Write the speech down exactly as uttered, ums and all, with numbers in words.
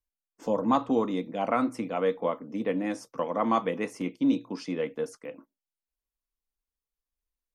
Formatu horiek garrantzi gabekoak direnez, programa bereziekin ikusi daitezke.